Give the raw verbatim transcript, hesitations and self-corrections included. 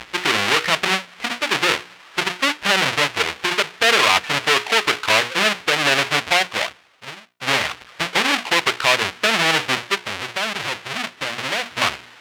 If you're in your company, consider this. For the first time in decades, there's a better option for a corporate card and spend management platform. RAM, the only corporate card and spend management system designed to help you spend less money.